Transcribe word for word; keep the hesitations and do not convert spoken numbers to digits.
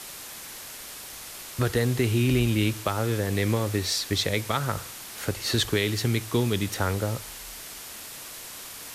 hvordan det hele egentlig ikke bare vil være nemmere, hvis, hvis jeg ikke var her. Fordi så skulle jeg ligesom ikke gå med de tanker.